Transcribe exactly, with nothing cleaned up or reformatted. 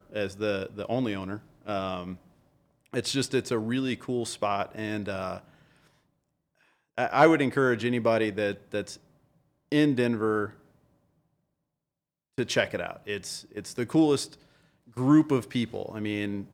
as the, the only owner. Um, it's just, it's a really cool spot. And uh, I, I would encourage anybody that, that's in Denver to check it out. It's, it's the coolest group of people. I mean,